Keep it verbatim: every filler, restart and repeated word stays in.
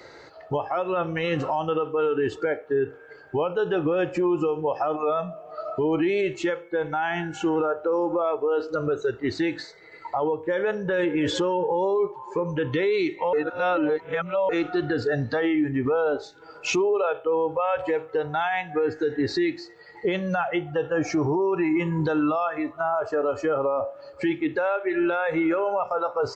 Muharram means honorable, respected. What are the virtues of Muharram? Who read chapter nine, Surah Tawbah, verse number thirty-six. Our calendar is so old from the day Allah created this entire universe. Surah Tawbah, chapter nine, verse thirty-six. Inna iddata shuhuri inda Allahi itna ashara shahra fi kitabillahi yawma khalaqa